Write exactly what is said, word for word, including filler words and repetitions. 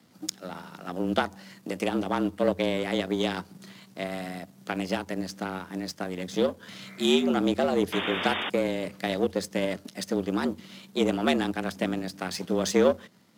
la, la voluntat de tirar endavant tot el que ja hi havia eh, planejat en esta, en esta direcció i una mica la dificultat que, que hi ha hagut este, este últim any. I de moment encara estem en esta situació.